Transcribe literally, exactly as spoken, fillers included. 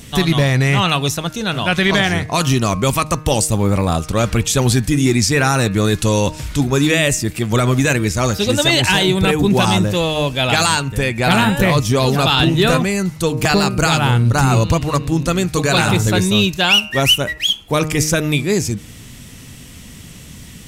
Statevi no, bene. No, no, questa mattina no. Statevi oggi, bene. Oggi no, abbiamo fatto apposta poi tra l'altro, eh, perché ci siamo sentiti ieri sera e abbiamo detto tu come ti vesti, perché volevamo evitare questa cosa. Secondo me hai un appuntamento galante. Galante, galante. galante. Oggi ho un sbaglio. appuntamento galabbravo, bravo, bravo, proprio un appuntamento Con galante. Qualche sannita? Questa, qualche sannita.